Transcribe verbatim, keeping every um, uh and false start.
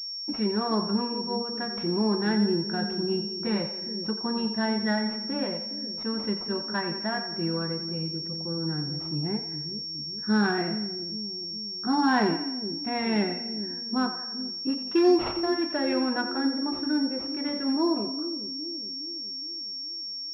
現地の文豪たちも何人か気に入ってそこに滞在して小説を書いたって言われているところなんですね。はいはいえー、まあ一見し慣れたような感じもするんですけれども